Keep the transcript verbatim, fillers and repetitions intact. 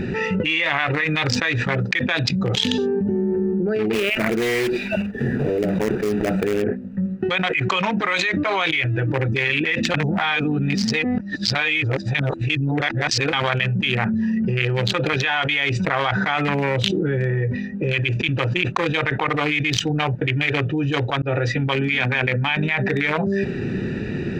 y a Reinhard Seifert. ¿Qué tal, chicos? Muy bien. Buenas tardes. Hola, Jorge, un placer. Bueno, y con un proyecto valiente, porque el hecho de UNICEF hace una valentía. Eh, vosotros ya habíais trabajado eh, eh, distintos discos. Yo recuerdo, Iris, uno primero tuyo cuando recién volvías de Alemania, creo.